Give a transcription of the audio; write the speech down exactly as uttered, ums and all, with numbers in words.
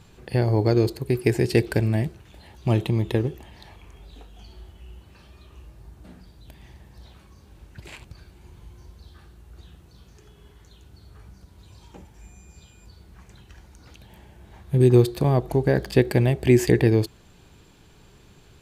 यह होगा दोस्तों कि कैसे चेक करना है मल्टीमीटर में। अभी दोस्तों आपको क्या चेक करना है, प्रीसेट है दोस्तों।